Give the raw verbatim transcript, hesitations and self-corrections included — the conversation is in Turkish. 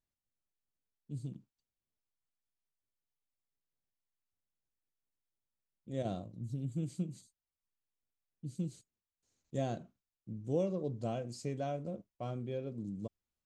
Ya. Ya bu arada o der şeylerde ben bir ara